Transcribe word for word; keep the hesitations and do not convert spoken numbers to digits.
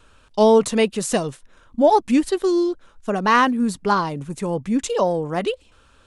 All to make yourself more beautiful for a man who's blind with your beauty already?